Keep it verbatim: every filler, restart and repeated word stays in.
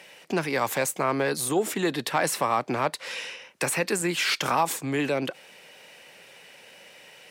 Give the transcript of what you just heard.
nach ihrer Festnahme so viele Details verraten hat, das hätte sich strafmildernd